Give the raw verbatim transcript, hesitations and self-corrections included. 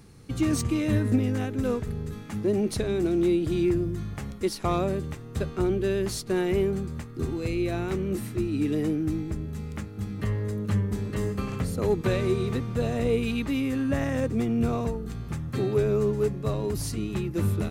You just give me that look, then turn on your heel. It's hard to understand the way I'm feeling. So baby, baby, let me know, will we both see the flag?